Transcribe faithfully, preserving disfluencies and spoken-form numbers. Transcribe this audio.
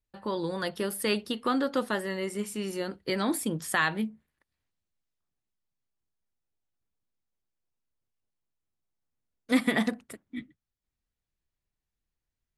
coluna que eu sei que quando eu tô fazendo exercício eu eu não sinto, sabe?